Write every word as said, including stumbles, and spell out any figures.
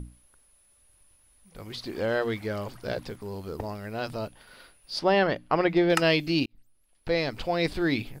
Don't be stupid. There we go. That took a little bit longer than I thought. Slam it. I'm going to give it an I D. Bam. twenty-three.